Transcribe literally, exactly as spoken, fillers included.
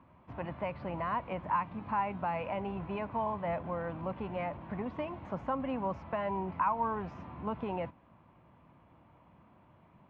But it's actually not. It's occupied by any vehicle that we're looking at producing. So somebody will spend hours looking at